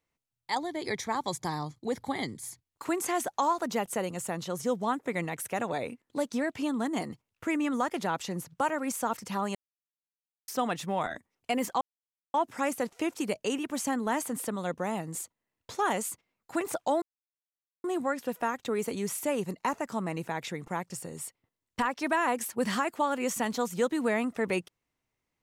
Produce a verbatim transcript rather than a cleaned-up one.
Elevate your travel style with Quince. Quince has all the jet-setting essentials you'll want for your next getaway, like European linen, premium luggage options, buttery soft Italian, so much more. And is all, all priced at fifty to eighty percent less than similar brands. Plus, Quince only works with factories that use safe and ethical manufacturing practices. Pack your bags with high-quality essentials you'll be wearing for vacation.